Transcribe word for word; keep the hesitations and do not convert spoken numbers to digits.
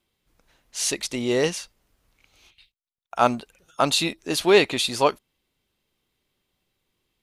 sixty years. And and she it's weird because she's like